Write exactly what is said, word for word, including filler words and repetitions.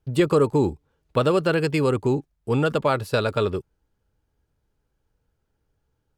విద్య కొరకు పదవ తరగతి వరకు ఉన్నత పాఠశాల కలదు.